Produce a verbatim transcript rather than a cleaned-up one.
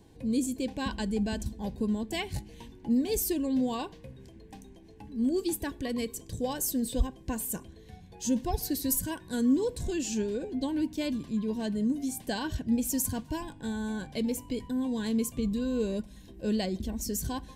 N'hésitez pas à débattre en commentaire. Mais selon moi, Movie Star Planet trois, ce ne sera pas ça. Je pense que ce sera un autre jeu dans lequel il y aura des Movie Stars, mais ce ne sera pas un M S P un ou un M S P deux euh, euh, like. Hein. Ce sera